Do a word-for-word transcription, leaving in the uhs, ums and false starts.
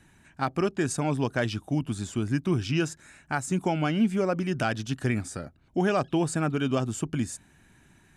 a proteção aos locais de cultos e suas liturgias, assim como a inviolabilidade de crença. O relator, senador Eduardo Suplicy,